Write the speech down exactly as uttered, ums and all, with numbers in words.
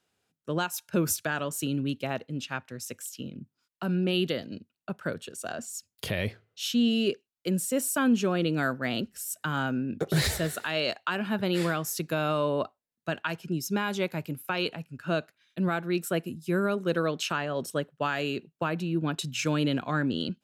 the last post-battle scene we get in chapter sixteen. A maiden approaches us. Okay. She insists on joining our ranks. Um, she says, I, I don't have anywhere else to go, but I can use magic, I can fight, I can cook. And Rodrigue's like, you're a literal child. Like, why, why do you want to join an army?